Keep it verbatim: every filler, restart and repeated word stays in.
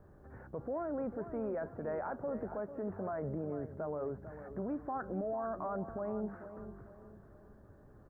Before I leave for C E S today, I posed a question to my D-News fellows. Do we fart more on planes?